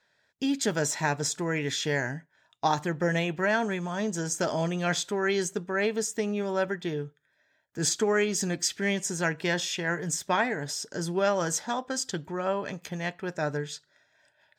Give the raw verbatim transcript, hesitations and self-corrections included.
Each of us have a story to share. Author Brené Brown reminds us that owning our story is the bravest thing you will ever do. The stories and experiences our guests share inspire us, as well as help us to grow and connect with others.